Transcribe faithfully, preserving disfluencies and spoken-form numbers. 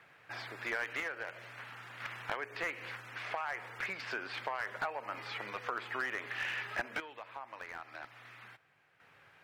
with the idea that I would take five pieces, five elements from the first reading and build a homily on them.